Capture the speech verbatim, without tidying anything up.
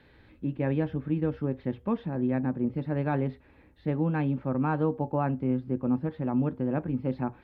y que había sufrido su ex-esposa, Diana, princesa de Gales, según ha informado poco antes de conocerse la muerte de la princesa